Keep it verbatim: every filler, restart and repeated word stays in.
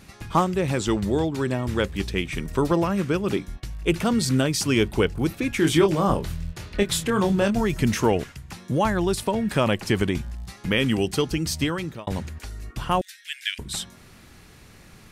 Honda has a world-renowned reputation for reliability. It comes nicely equipped with features you'll love: external memory control, wireless phone connectivity, manual tilting steering column, power windows,